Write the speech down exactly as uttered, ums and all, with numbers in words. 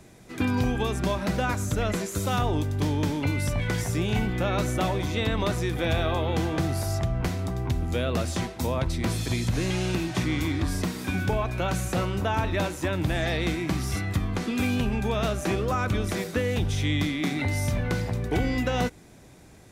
Luvas, mordaças e saltos, cintas, algemas e véus, velas, chicotes, tridentes, botas, sandálias e anéis, línguas e lábios e dentes, bundas